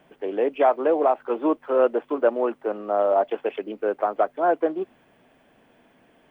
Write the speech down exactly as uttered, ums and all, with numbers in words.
acestei legi, iar leul a scăzut destul de mult în aceste ședințe tranzacționale, tendința